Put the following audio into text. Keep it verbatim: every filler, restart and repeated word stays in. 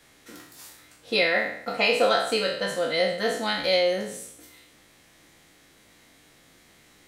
here. Okay, so let's see what this one is. This one is